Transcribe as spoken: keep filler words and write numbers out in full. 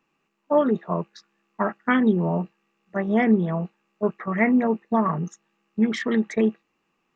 Hollyhocks are annual, biennial, or perennial plants, usually taking